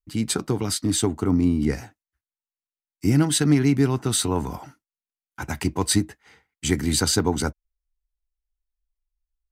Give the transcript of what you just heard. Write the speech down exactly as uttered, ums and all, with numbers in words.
tí, co to vlastně soukromí je. Jenom se mi líbilo to slovo. A taky pocit, že když za sebou za